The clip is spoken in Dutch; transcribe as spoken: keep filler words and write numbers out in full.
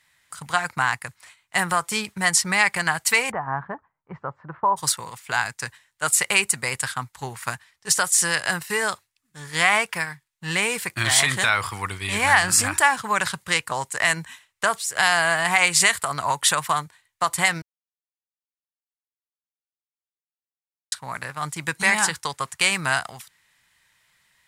gebruik maken. En wat die mensen merken na twee dagen is dat ze de vogels horen fluiten. Dat ze eten beter gaan proeven. Dus dat ze een veel rijker leven krijgen. Hun zintuigen worden weer... Ja, hun ja. zintuigen worden geprikkeld. En dat, uh, hij zegt dan ook zo van wat hem... geworden, want die beperkt ja. zich tot dat gamen of